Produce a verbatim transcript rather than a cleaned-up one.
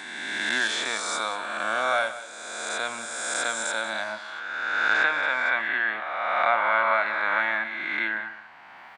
So, alright. Seven, seven, seven, seven, seven, seven, period. A lot of wide bodies that ran here.